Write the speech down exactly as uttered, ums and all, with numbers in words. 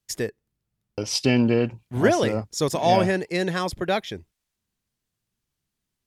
it. Sten did. Really? The, so it's all yeah. in in-house production.